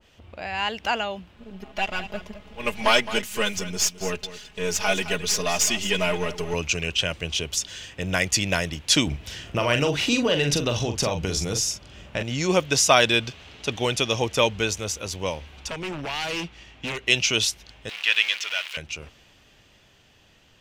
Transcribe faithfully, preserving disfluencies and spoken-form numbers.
One of my good friends in this sport is Haile Gebrselassie. He and I were at the World Junior Championships in nineteen ninety-two. Now, I know he went into the hotel business, and you have decided to go into the hotel business as well. Tell me why your interest in getting into that venture.